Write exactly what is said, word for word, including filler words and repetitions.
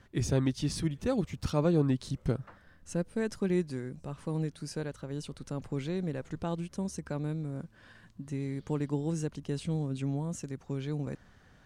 Et c'est un métier solitaire ou tu travailles en équipe ? Ça peut être les deux. Parfois, on est tout seul à travailler sur tout un projet, mais la plupart du temps, c'est quand même, euh, des, pour les grosses applications euh, du moins, c'est des projets où on va être